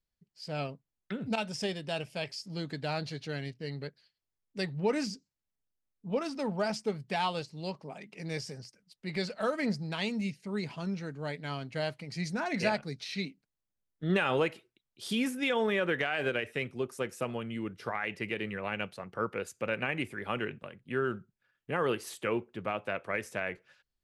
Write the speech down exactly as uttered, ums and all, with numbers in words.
So mm. not to say that that affects Luka Doncic or anything, but like, what is, what does the rest of Dallas look like in this instance? Because Irving's ninety-three hundred right now on DraftKings. He's not exactly yeah. cheap. No, like he's the only other guy that I think looks like someone you would try to get in your lineups on purpose. But at ninety-three hundred, like you're, you're not really stoked about that price tag.